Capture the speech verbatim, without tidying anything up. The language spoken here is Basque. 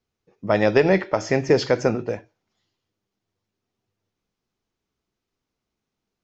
Baina denek pazientzia eskatzen dute.